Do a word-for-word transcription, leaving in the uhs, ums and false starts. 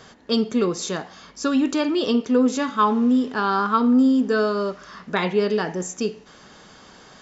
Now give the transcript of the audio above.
Enclosure. So you tell me enclosure, how many uh, how many the barrier la the stick?